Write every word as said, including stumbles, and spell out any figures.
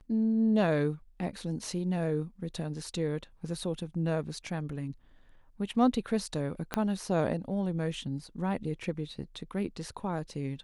"No, Excellency, no," returned the steward, with a sort of nervous trembling, which Monte Cristo, a connoisseur in all emotions, rightly attributed to great disquietude.